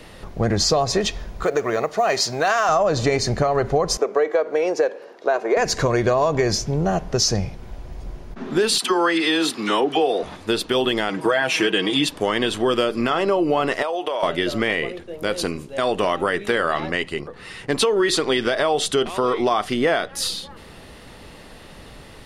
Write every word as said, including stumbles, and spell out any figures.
Winter's sausage couldn't agree on a price. Now, as Jason Carr reports, the breakup means that Lafayette's Coney dog is not the same. This story is no bull. This building on Gratiot in East Point is where the nine oh one L-Dog is made. That's an L-Dog right there I'm making. Until recently, the L stood for Lafayette's.